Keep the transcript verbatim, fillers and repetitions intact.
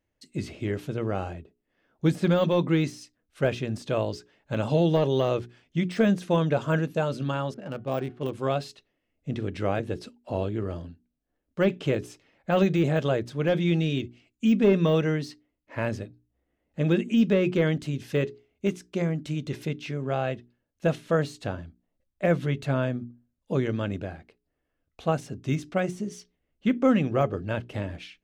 is here for the ride. With some elbow grease, fresh installs, and a whole lot of love, you transformed one hundred thousand miles and a body full of rust into a drive that's all your own. Brake kits, L E D headlights, whatever you need, eBay Motors has it. And with eBay Guaranteed Fit, it's guaranteed to fit your ride the first time, every time, or your money back. Plus, at these prices, you're burning rubber, not cash.